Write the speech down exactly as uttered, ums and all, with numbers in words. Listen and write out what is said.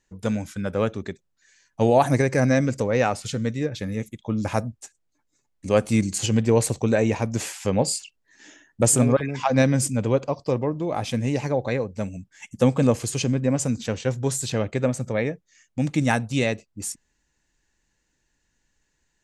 قدامهم في الندوات وكده. هو احنا كده كده هنعمل توعيه على السوشيال ميديا عشان هي في ايد كل حد. دلوقتي السوشيال ميديا وصلت كل اي حد في مصر. بس انا ايوه رايي تمام. نح- نعمل ندوات اكتر برضو عشان هي حاجه واقعيه قدامهم. انت ممكن لو في السوشيال ميديا مثلا شاف شاف بوست شبه كده مثلا توعيه، ممكن يعديه عادي، يس-